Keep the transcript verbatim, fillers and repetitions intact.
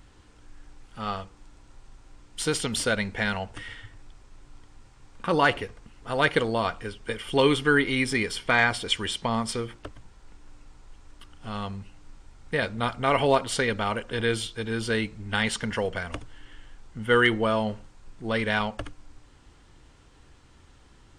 uh, system setting panel. I like it. I like it a lot. It, it flows very easy. It's fast. It's responsive. Um, yeah, not not a whole lot to say about it. It is it is a nice control panel. Very well laid out.